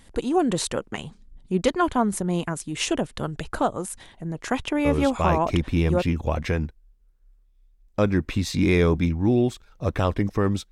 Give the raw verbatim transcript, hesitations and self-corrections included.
But you understood me. You did not answer me as you should have done because, in the treachery of your heart... K P M G Huazhen. Under P C A O B rules, accounting firms